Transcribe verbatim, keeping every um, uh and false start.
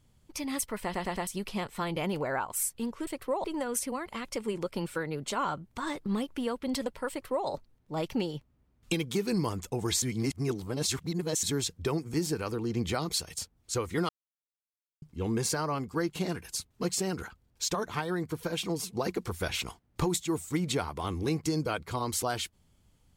has professionals you can't find anywhere else, including those who aren't actively looking for a new job, but might be open to the perfect role, like me. In a given month, over investors don't visit other leading job sites. So if you're not, you'll miss out on great candidates like Sandra. Start hiring professionals like a professional. Post your free job on linkedin dot com slash